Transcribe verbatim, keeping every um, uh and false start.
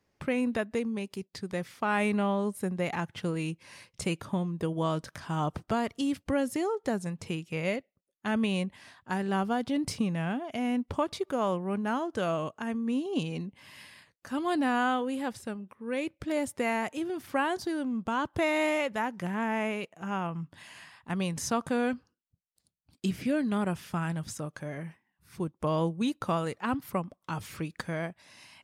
praying that they make it to the finals and they actually take home the World Cup. But if Brazil doesn't take it, I mean, I love Argentina and Portugal, Ronaldo. I mean, come on now. We have some great players there. Even France with Mbappe, that guy. Um, I mean, soccer. If you're not a fan of soccer, football, we call it, I'm from Africa.